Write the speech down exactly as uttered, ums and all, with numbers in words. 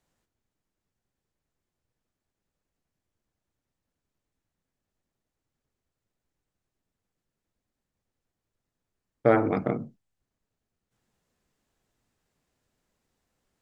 فاهمك.